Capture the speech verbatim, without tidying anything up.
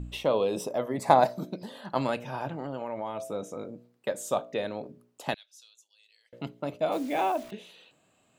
show is every time. I'm like, oh, I don't really want to watch this. I get sucked in ten episodes later. I'm like, oh god.